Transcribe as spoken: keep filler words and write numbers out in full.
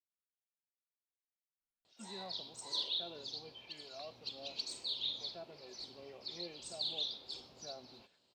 世界上什么国家的人都会去，然后什么国家的美食都有，因为像墨子就是这样子。